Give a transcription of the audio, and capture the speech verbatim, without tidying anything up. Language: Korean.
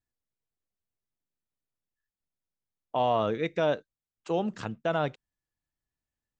어, 그러니까 좀 간단하게